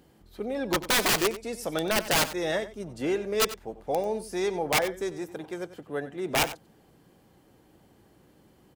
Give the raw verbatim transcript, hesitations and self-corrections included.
सुनील गुप्ता साहब एक चीज समझना चाहते हैं कि जेल में फोन से, मोबाइल से जिस तरीके से फ्रिक्वेंटली बात